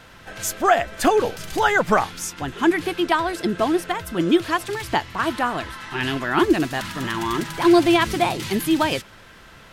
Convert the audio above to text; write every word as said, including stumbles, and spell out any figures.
Spread, totals, player props. one hundred fifty dollars in bonus bets when new customers bet five dollars. I know where I'm going to bet from now on. Download the app today and see why it's